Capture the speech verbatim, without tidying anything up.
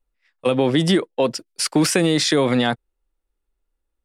lebo vidí od skúsenejšieho v nejak